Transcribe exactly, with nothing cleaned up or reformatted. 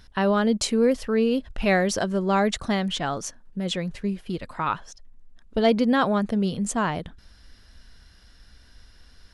I wanted two or three pairs of the large clamshells, measuring three feet across, but I did not want the meat inside.